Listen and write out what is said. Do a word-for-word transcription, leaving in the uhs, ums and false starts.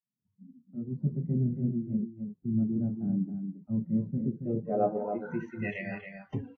produce pequeños rendimientos y madura tarde, aunque es resistente a la botrytis cinerea.